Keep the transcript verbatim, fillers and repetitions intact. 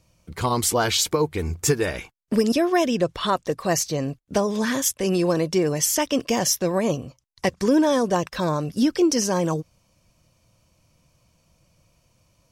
com slash spoken today. When you're ready to pop the question, the last thing you want to do is second guess the ring. At Blue Nile dot com, you can design a